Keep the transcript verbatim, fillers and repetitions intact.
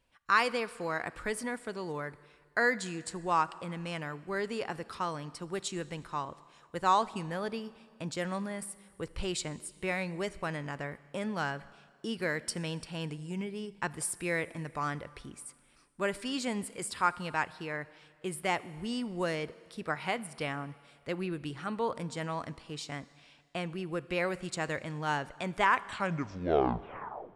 I, therefore, a prisoner for the Lord, urge you to walk in a manner worthy of the calling to which you have been called, with all humility and gentleness, with patience, bearing with one another in love, eager to maintain the unity of the Spirit in the bond of peace. What Ephesians is talking about here is that we would keep our heads down, that we would be humble and gentle and patient, and we would bear with each other in love. And that kind of love